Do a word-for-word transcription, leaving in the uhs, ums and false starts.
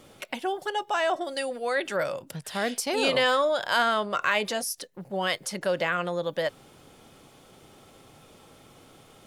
I don't want to buy a whole new wardrobe. That's hard too. You know, um, I just want to go down a little bit.